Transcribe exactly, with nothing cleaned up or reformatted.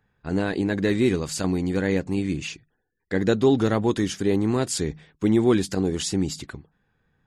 Она иногда верила в самые невероятные вещи. Когда долго работаешь в реанимации, поневоле становишься мистиком.